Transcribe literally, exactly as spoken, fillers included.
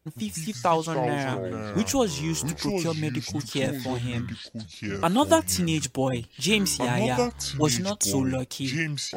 fifty thousand naira, which was used to procure medical care for him. Another teenage boy, James Yaya, was not so lucky.